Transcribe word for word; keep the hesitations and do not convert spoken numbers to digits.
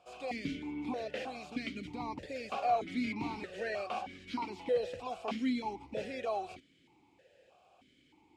Stand, Black Trees, Magnum, Dom P's, L V, monograms. Hottest girls flow from Rio, mojitos.